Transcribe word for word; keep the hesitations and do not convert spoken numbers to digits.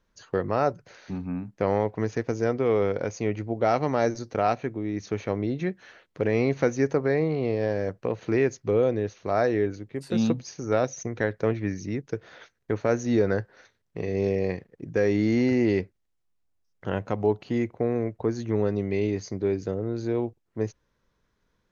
formado. Uhum. Então, eu comecei fazendo, assim, eu divulgava mais o tráfego e social media, porém fazia também é, panfletos, banners, flyers, o que a pessoa Sim. precisasse, assim, cartão de visita, eu fazia, né? É, e daí, acabou que com coisa de um ano e meio, assim, dois anos, eu comecei